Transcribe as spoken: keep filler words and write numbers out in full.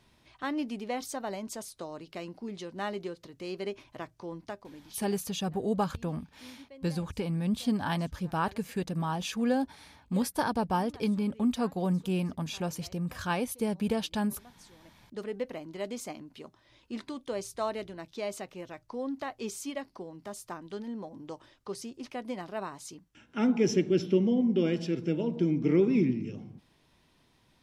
Anni di diversa valenza storica, in cui il Giornale di Oltretevere racconta come sozialistischer Beobachtung, besuchte in München eine privat geführte Malschule, musste aber bald in den Untergrund gehen und schloss sich dem Kreis der Widerstands dovrebbe prendere ad esempio. Il tutto è storia di una Chiesa che racconta e si racconta stando nel mondo, così il Cardinal Ravasi. Anche se questo mondo è certe volte un groviglio.